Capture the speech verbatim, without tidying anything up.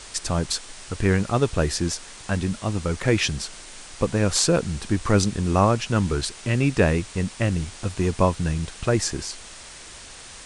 These types appear in other places and in other vocations, but they are certain to be present in large numbers any day in any of the above-named places.